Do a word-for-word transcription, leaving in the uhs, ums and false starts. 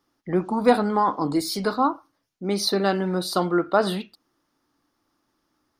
Le Gouvernement en décidera, mais cela ne me semble pas utile.